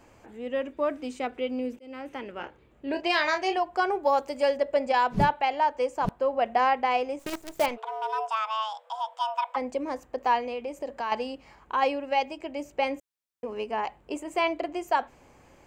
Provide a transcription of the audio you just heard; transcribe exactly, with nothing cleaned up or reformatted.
Bureau report दिशा update news के नाल धन्यवाद। लुधियाना के लोगों को बहुत जल्द पंजाब का पहला ते सब तो वड्डा डायलिसिस सेंटर मिलण जा रहा है। यह केंद्र पंचम हस्पताल नेड़े सरकारी आयुर्वैदिक डिस्पेंसरी होवेगा। इस सेंटर की सब